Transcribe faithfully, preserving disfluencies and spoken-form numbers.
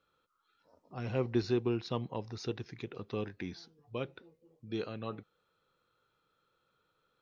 I have disabled some of the certificate authorities, but they are not